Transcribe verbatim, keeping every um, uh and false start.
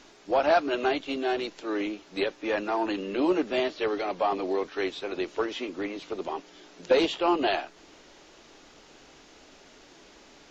What happened in nineteen ninety-three, the F B I not only knew in advance they were going to bomb the World Trade Center, they furnished the ingredients for the bomb. Based on that,